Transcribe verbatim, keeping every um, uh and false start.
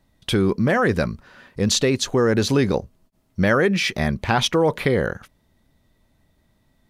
to marry them in states where it is legal. Marriage and pastoral care.